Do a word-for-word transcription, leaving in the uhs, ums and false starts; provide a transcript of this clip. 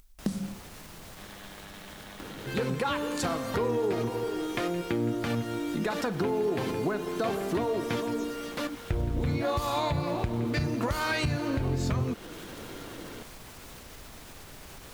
You got to go. You got to go with the flow. We all been crying some